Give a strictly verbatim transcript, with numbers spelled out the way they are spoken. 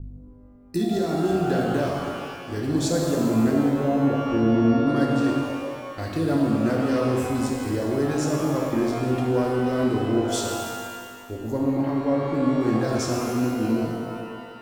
Idi Amin Dada yali musajja munnayuganda omumagye ate era munnabyabufuzi eyaweerezako nga pulezidenti wa Uganda owookusatu okuva mu mwaka gwa lukumi mu lwenda nsanvu mu gumu